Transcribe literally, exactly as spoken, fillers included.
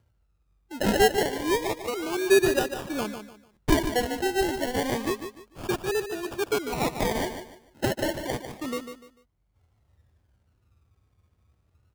মন্দিরে যাচ্ছিলাম, সেখানে পৌঁছতে না